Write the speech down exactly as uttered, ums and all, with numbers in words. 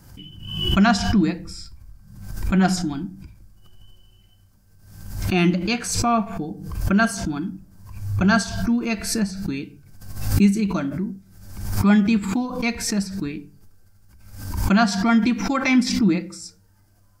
plus two x plus one and x power four plus one plus two x square is equal to twenty-four x square plus twenty-four times two x